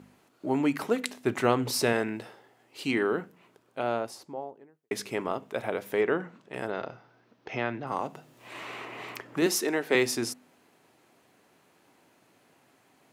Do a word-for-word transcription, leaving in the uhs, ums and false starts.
When we clicked the drum send here, a small interface came up that had a fader and a pan knob. This interface is